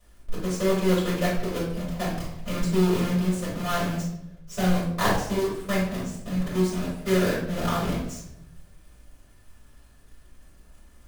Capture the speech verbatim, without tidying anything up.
But the Sergios rejected with contempt, in two indecent lines, some with absolute frankness and producing a furor in the audience.